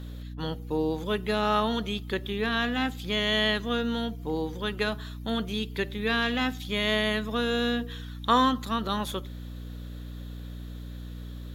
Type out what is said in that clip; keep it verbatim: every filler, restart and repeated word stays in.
Mon pauvre gars, on dit que tu as la fièvre, mon pauvre gars, on dit que tu as la fièvre, entrant dans son...